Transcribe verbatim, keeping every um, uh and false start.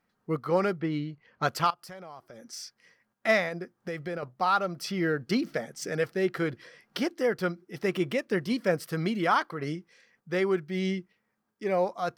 were going to be a top ten offense, and they've been a bottom tier defense. And if they could get their to, if they could get their defense to mediocrity, they would be, you know, a,